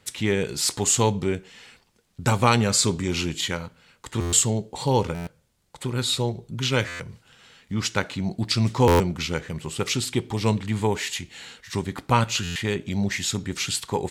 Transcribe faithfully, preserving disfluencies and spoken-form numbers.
wszystkie sposoby dawania sobie życia, które są chore, które są grzechem, już takim uczynkowym grzechem. To są wszystkie pożądliwości. Człowiek patrzy się i musi sobie wszystko